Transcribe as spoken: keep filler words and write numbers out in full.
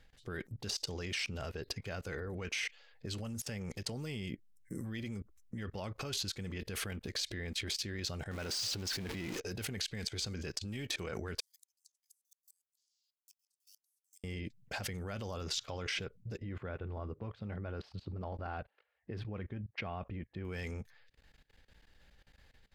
distillation of it together, which is one thing. It's only reading your blog post is going to be a different experience. Your series on Her Metasystem is going to be a different experience for somebody that's new to it, where it's having read a lot of the scholarship that you've read and a lot of the books on Her Metasystem and all that, is what a good job you're doing